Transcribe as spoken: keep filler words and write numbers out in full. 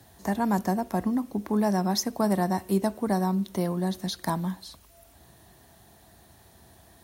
Està rematada per una cúpula de base quadrada i decorada amb teules d'escames.